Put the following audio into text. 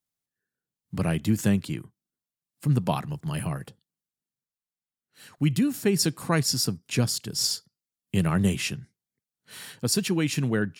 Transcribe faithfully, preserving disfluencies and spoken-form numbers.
But I do thank you from the bottom of my heart. We do face a crisis of justice in our nation, a situation where